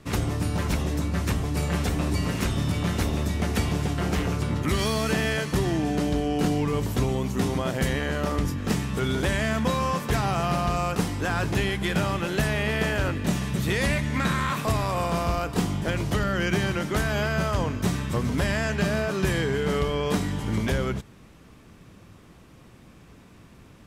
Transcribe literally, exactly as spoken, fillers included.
Blood and gold are flowing through my hands. The Lamb of God lies naked on the land. Take my heart and bury it in the ground. A man that lives never